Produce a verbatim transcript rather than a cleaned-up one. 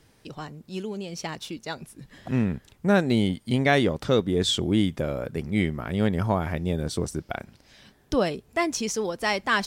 喜欢一路念下去这样子。嗯，那你应该有特别属意的领域嘛？因为你后来还念了硕士班。对，但其实我在大